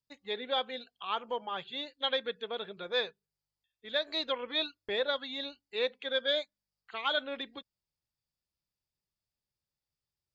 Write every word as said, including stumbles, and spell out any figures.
ஜெனீவாவில் ஆரம்பமாகி நடைபெற்று வருகின்றது. இலங்கை தொடர்பில் பேரவையில் ஏற்கனவே கால நீடிப்பு